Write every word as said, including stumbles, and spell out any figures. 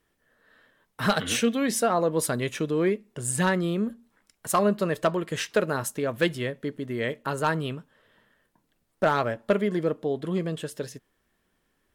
A mm-hmm. čuduj sa, alebo sa nečuduj, za ním, Southampton je v tabuľke štrnásty a vedie P P D A a za ním práve prvý Liverpool, druhý Manchester City,